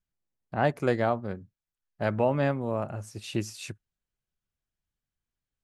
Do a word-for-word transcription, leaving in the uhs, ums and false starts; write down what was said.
Ai, que legal, velho. É bom mesmo assistir esse tipo.